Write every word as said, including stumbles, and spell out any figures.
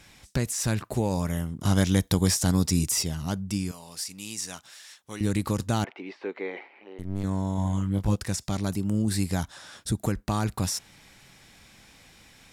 spezza il cuore aver letto questa notizia. Addio Sinisa, voglio ricordarti, visto che il mio, il mio podcast parla di musica, su quel palco